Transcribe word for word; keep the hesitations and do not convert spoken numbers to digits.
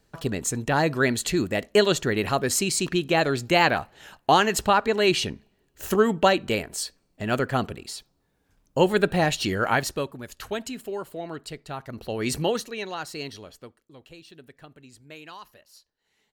documents and diagrams, too, that illustrated how the C C P gathers data on its population through ByteDance and other companies. Over the past year, I've spoken with twenty-four former TikTok employees, mostly in Los Angeles, the location of the company's main office.